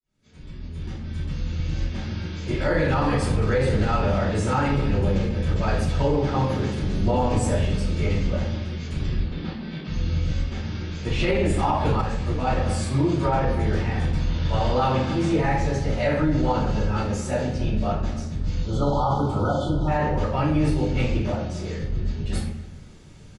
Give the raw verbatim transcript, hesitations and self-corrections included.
The ergonomics of the Razer Naga are designed in a way that provides total comfort through long sessions of gameplay. The shape is optimized to provide a smooth ride for your hand, while allowing easy access to every one of the Naga's seventeen buttons. There's no auto-corruption pad or unusable pinky buttons here.